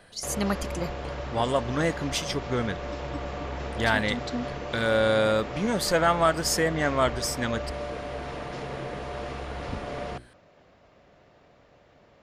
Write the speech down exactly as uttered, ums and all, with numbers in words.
Sinematikli. Vallahi buna yakın bir şey çok görmedim. Yani ee, bilmiyorum, seven vardır, sevmeyen vardır sinematik.